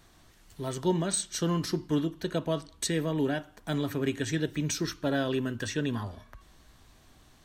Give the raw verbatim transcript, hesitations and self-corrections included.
Les gomes són un subproducte que pot ser valorat en la fabricació de pinsos per a alimentació animal.